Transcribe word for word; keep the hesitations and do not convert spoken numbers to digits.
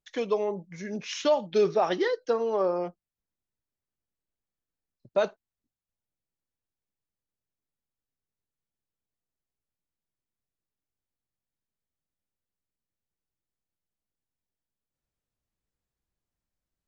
que dans une sorte de variette, hein, euh, pas,